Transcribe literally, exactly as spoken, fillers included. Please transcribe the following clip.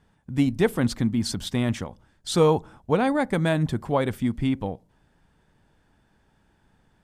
the difference can be substantial. So what I recommend to quite a few people